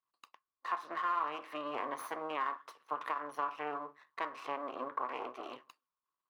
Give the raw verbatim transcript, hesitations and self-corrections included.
cadarnhau fi yn y syniad fod ganddo rhyw gynllun i'n gwireddu.